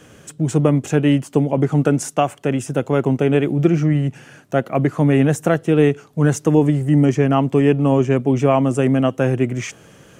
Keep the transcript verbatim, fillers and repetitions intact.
způsobem předejít tomu, abychom ten stav, který si takové kontejnery udržují, tak abychom jej nestratili. U nestavových víme, že je nám to jedno, že je používáme zejména tehdy, když